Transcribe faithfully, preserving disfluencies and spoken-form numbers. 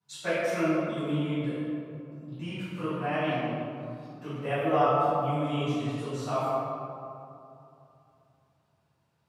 spectrum, you need deep programming to develop new age digital software.